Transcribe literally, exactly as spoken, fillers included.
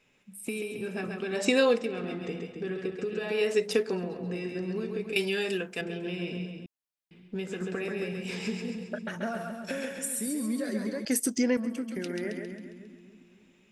Sí, o sea, pero ha sido últimamente, pero que tú lo hayas hecho como desde muy pequeño es lo que a mí me, me sorprende. Sí, mira, y mira que esto tiene mucho que ver